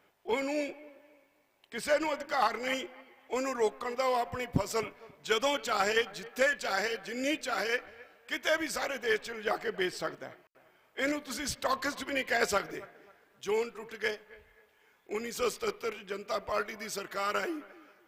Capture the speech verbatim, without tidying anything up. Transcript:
ਉਹਨੂੰ ਕਿਸੇ ਨੂੰ ਅਧਿਕਾਰ ਨਹੀਂ ਉਹਨੂੰ ਰੋਕਣ ਦਾ। ਉਹ ਆਪਣੀ ਫਸਲ ਜਦੋਂ ਚਾਹੇ, ਜਿੱਥੇ ਚਾਹੇ, ਜਿੰਨੀ ਚਾਹੇ, ਕਿਤੇ ਵੀ ਸਾਰੇ ਦੇਸ਼ 'ਚ ਜਾ ਕੇ ਵੇਚ ਸਕਦਾ। ਇਹਨੂੰ ਤੁਸੀਂ ਸਟਾਕਿਸਟ ਵੀ ਨਹੀਂ ਕਹਿ ਸਕਦੇ। ਜ਼ੋਨ ਟੁੱਟ ਗਏ। ਉੱਨੀ ਸੌ ਸਤੱਤਰ 'ਚ ਜਨਤਾ ਪਾਰਟੀ ਦੀ ਸਰਕਾਰ ਆਈ,